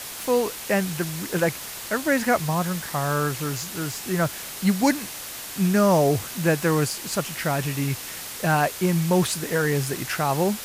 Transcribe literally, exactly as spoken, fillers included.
full, and the like everybody's got modern cars. There's there's you know you wouldn't know that there was such a tragedy uh, in most of the areas that you travel.